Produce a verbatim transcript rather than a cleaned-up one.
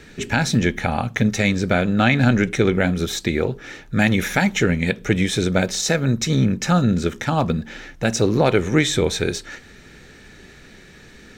Each passenger car contains about nine hundred kilograms of steel. Manufacturing it produces about seventeen tons of carbon. That's a lot of resources.